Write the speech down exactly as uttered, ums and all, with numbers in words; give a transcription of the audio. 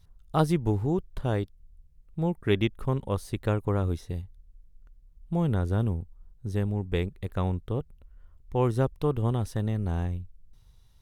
আজি বহুত ঠাইত মোৰ ক্ৰেডিটখন অস্বীকাৰ কৰা হৈছে। মই নাজানো যে মোৰ বেংক একাউণ্টত পৰ্যাপ্ত ধন আছে নে নাই।